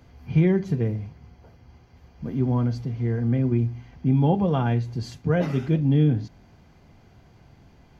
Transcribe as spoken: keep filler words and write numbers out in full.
hear today what you want us to hear, and may we be mobilized to spread the good news